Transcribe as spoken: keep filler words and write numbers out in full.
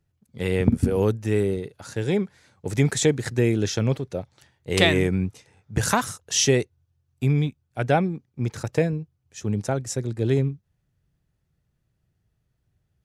ועוד אחרים, עובדים קשה בכדי לשנות אותה. כן. בכך שאם אדם מתחתן, שהוא נמצא על כיסא גלגלים,